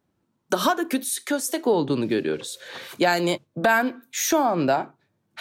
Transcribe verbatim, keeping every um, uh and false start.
Daha da kötüsü köstek olduğunu görüyoruz. Yani ben şu anda